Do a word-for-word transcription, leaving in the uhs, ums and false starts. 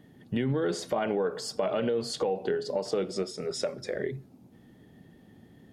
Numerous fine works by unknown sculptors also exist in the cemetery.